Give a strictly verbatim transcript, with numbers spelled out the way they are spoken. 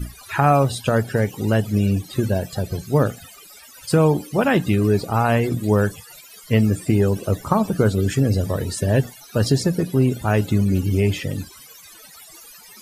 how Star Trek led me to that type of work. So what I do is I work in the field of conflict resolution, as I've already said, but specifically I do mediation.